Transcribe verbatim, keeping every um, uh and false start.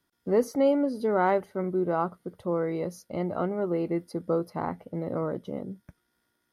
This name is derived from Budoc Victorious and unrelated to Botac in origin.